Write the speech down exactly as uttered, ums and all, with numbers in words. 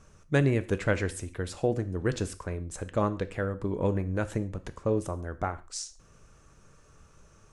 Many of the treasure seekers holding the richest claims had gone to Caribou owning nothing but the clothes on their backs.